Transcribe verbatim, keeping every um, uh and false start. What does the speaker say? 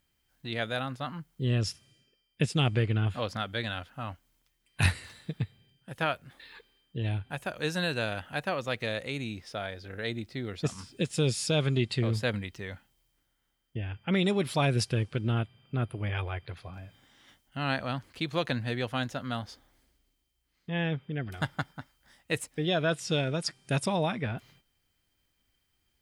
Do you have that on something? Yes. It's not big enough. Oh, it's not big enough. Oh. I thought... Yeah. I thought, isn't it a, I thought it was like a eighty size or eighty-two or something. It's, it's a seventy-two. Oh, seventy-two. Yeah. I mean, it would fly the stick, but not, not the way I like to fly it. All right. Well, keep looking. Maybe you'll find something else. Yeah, you never know. It's. But yeah, that's, uh, that's, that's all I got.